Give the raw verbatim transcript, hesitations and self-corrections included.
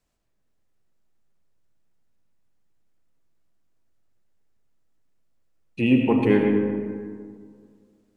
Sí, porque